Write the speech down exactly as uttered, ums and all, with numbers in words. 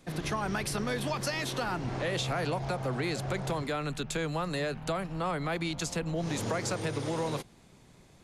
Have to try and make some moves. What's Ash done? Ash, hey, locked up the rears big time going into turn one there. Don't know. Maybe he just hadn't warmed his brakes up, had the water on the